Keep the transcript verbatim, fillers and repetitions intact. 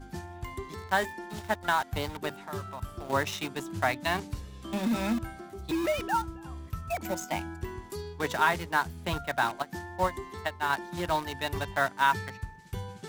Because he had not been with her before she was pregnant, mm-hmm. he may not know. Interesting. Which I did not think about. Like, of course, he had not. He had only been with her after she